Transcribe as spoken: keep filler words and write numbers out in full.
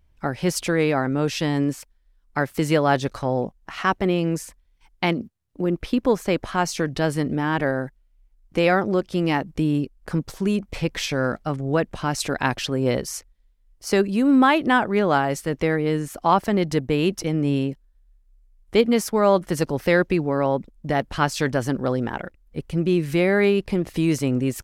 our history, our emotions, our physiological happenings. And when people say posture doesn't matter, they aren't looking at the complete picture of what posture actually is. So you might not realize that there is often a debate in the fitness world, physical therapy world, that posture doesn't really matter. It can be very confusing, these